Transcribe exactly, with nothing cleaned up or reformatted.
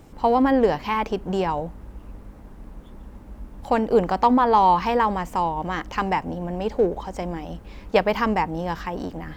เพราะว่ามันเหลือแค่อาทิตย์เดียวคนอื่นก็ต้องมารอให้เรามาซ้อมอะทำแบบนี้มันไม่ถูกเข้าใจไหมอย่าไปทำแบบนี้กับใครอีกนะ